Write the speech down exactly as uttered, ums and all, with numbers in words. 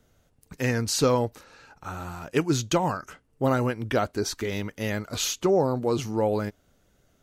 And so uh, it was dark when I went and got this game, and a storm was rolling